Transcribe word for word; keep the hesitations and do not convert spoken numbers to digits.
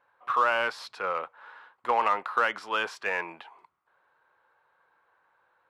press to going on Craigslist and